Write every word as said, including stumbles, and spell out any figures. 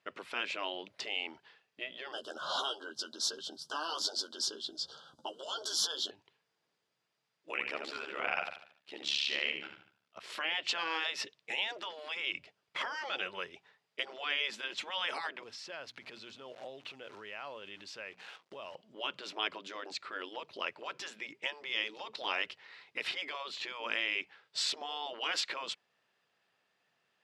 a professional team, you're making hundreds of decisions, thousands of decisions. But one decision, when it comes to the draft, can shape a franchise and the league permanently in ways that it's really hard to assess because there's no alternate reality to say, well, what does Michael Jordan's career look like? What does the N B A look like if he goes to a small West Coast